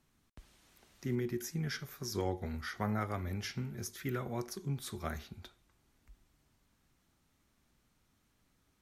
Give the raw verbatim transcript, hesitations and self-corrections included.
Die medizinische Versorgung schwangerer Menschen ist vielerorts unzureichend.